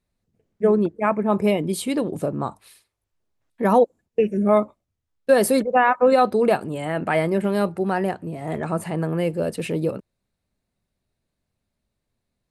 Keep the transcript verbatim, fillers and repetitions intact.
州你加不上偏远地区的五分嘛。然后这时候，对，所以就大家都要读两年，把研究生要补满两年，然后才能那个就是有